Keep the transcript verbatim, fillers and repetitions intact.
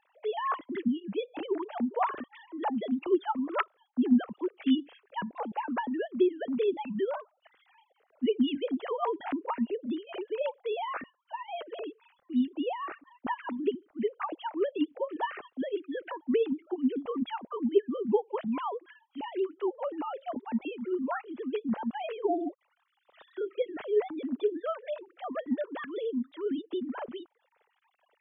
nhìn biết yêu nhau quá, làm dân chú trọng lắm, nhưng gặp phút thì chẳng còn cả ba đứa tin vấn đề này nữa. Việc nghị viện châu Âu thông qua hiệp định e vê ép tê a và e vê i pê a đã khẳng định việc coi trọng lợi ích quốc gia, lợi ích giữa các bên cũng như tôn trọng công việc nội bộ của nhau là yếu tố cốt lõi trong quan hệ đối ngoại giữa Việt Nam và e u. Sự kiện này là nhân chứng rõ nét cho vận động đáng lên cho uy tín và vị